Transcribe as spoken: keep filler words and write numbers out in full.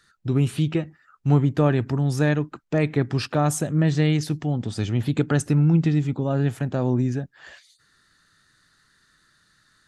do Benfica, uma vitória por um zero que peca por escassa, mas é esse o ponto. Ou seja, o Benfica parece ter muitas dificuldades em frente à baliza.